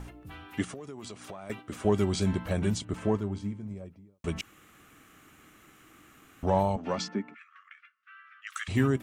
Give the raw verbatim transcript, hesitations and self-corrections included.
Before there was a flag, before there was independence, before there was even the idea of a raw, rustic, you could hear it